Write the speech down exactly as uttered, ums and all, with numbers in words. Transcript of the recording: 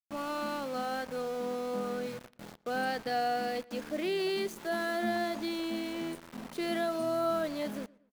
молодой, подайте Христа ради, червонец